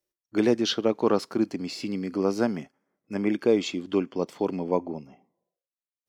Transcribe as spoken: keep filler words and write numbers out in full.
глядя широко раскрытыми синими глазами на мелькающие вдоль платформы вагоны.